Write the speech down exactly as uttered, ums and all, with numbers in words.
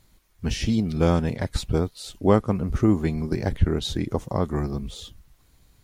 Machine learning experts work on improving the accuracy of algorithms.